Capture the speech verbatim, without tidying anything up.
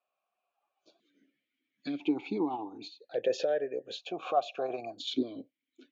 After a few hours, I decided it was too frustrating and slow,